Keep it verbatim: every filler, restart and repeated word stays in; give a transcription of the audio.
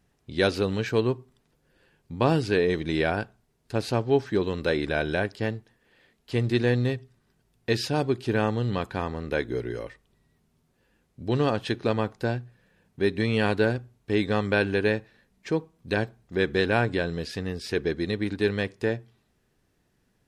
yazılmış olup bazı evliya tasavvuf yolunda ilerlerken kendilerini eshab-ı kiramın makamında görüyor. Bunu açıklamakta ve dünyada peygamberlere çok dert ve bela gelmesinin sebebini bildirmekte